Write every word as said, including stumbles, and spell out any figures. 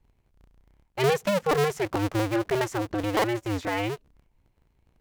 En este informe se concluyó que las autoridades de Israel